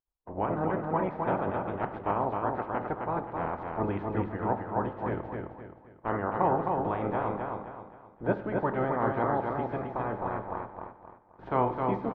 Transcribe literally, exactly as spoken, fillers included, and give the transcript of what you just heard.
one hundred twenty-seven of the X-Files Retrospective Podcast, released in Bureau forty-two. I'm your host, Blaine Down. This week we're doing our general Season five wrap. So, Season